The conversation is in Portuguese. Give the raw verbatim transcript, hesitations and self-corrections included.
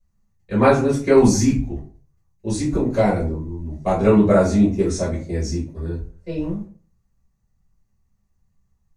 É mais ou menos o que é o Zico. O Zico é um cara, no, no padrão do Brasil inteiro sabe quem é Zico, né? Sim.